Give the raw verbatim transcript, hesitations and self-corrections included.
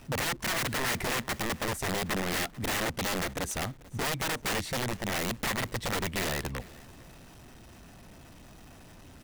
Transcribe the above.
ഭരണപ്രവർത്തനങ്ങൾക്ക് പള്ളിപ്പുറ സമീപമുള്ള ഗ്രാമത്തിലെ മദ്രസ ഭീകര പരിശീലനത്തിനായി പ്രവർത്തിച്ചു വരികയായിരുന്നു.